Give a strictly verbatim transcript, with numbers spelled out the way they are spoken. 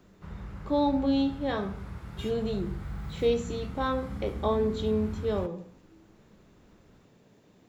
Koh Mui Hiang Julie Tracie Pang and Ong Jin Teong